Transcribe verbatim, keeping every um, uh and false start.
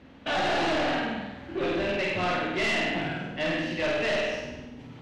But then they talk again, and she does this.